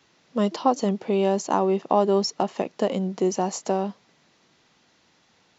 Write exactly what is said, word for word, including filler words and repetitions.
my thoughts and prayers are with all those affected in disaster